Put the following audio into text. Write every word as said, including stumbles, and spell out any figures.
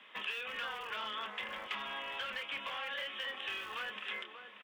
Do no wrong, so make your boy listen to us.